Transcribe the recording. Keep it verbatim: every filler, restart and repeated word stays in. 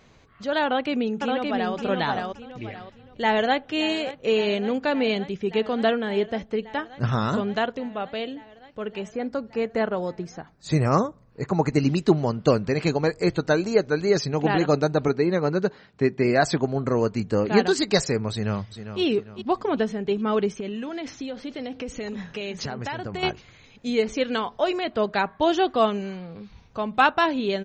Yo la verdad que me inclino que para, me otro para otro lado. La verdad que eh, nunca me identifiqué con dar una dieta estricta, Ajá. con darte un papel, porque siento que te robotiza. ¿Sí, no? Es como que te limita un montón. Tenés que comer esto tal día, tal día. Si no cumplís claro. con tanta proteína, con tanto, te, te hace como un robotito. Claro. ¿Y entonces qué hacemos si no? Si no y si no? ¿Vos cómo te sentís, Mauri? Si el lunes sí o sí tenés que, sen- que sentarte y decir, no, hoy me toca pollo con, con papas y